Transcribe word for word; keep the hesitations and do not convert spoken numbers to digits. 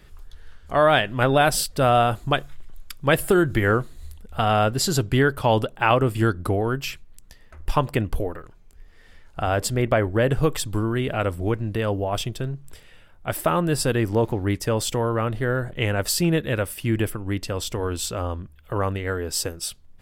All right, my last, uh, my my third beer. Uh, this is a beer called Out of Your Gorge Pumpkin Porter. Uh, it's made by Red Hooks Brewery out of Woodendale, Washington. I found this at a local retail store around here, and I've seen it at a few different retail stores um, around the area since.